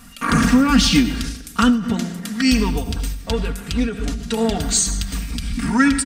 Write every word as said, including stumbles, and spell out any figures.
crush you. Unbelievable. Oh, they're beautiful dogs. Brute.